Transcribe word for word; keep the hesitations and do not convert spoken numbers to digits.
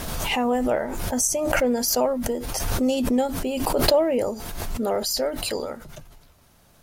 However, a synchronous orbit need not be equatorial, nor circular.